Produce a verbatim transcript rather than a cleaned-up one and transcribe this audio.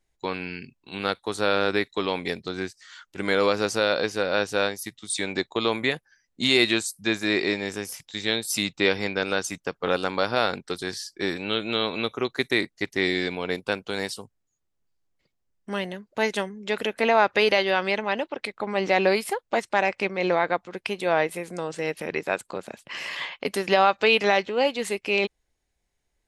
con una cosa de Colombia. Entonces, primero vas a esa, esa- a esa institución de Colombia y ellos desde en esa institución sí te agendan la cita para la embajada. Entonces, eh, no, no, no creo que te, que te demoren tanto en eso. Bueno, pues yo, yo creo que le voy a pedir ayuda a mi hermano porque como él ya lo hizo, pues para que me lo haga porque yo a veces no sé hacer esas cosas. Entonces le voy a pedir la ayuda y yo sé que él